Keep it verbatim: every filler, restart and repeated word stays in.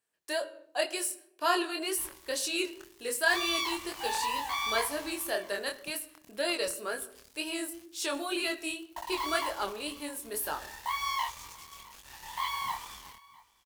تہٕ أکِس پھلوٕنِس کشیر لسانیٲتی تہٕ کشیر مذہبی سلطنت کِس دٲیرس منٛز تہنٛز شمولیٲتی حکمت عملی ہٕنٛز مثال۔